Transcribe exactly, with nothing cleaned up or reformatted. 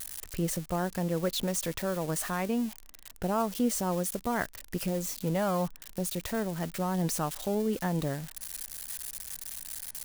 the piece of bark under which Mister Turtle was hiding, but all he saw was the bark, because, you know, Mister Turtle had drawn himself wholly under.